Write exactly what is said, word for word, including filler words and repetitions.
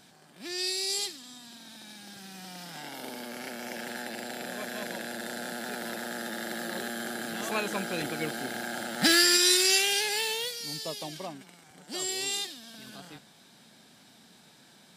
Acelera só um bocadinho para ver o fogo. Não está tão branco. Está bom. Não está tipo.